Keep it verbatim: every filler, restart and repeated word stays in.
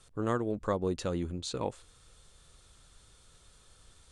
Bernardo will probably tell you himself.